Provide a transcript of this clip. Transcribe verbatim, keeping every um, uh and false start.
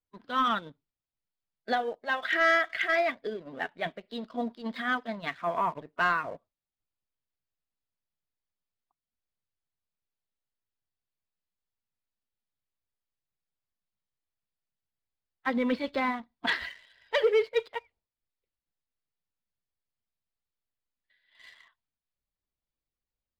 ก่อนเราเราค่าค่าอย่างอื่นแบบอย่างไปกินคงกินข้าวกันเนี่ยเขาออกหรือเปล่าอันนี้ไม่ใช่แกล้งอันนี้ไม่ใช่แกล้ง